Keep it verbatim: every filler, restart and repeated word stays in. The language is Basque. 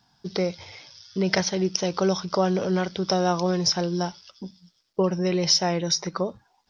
dute nekazaritza ekologikoan onartuta dagoen salda bordelesa erosteko?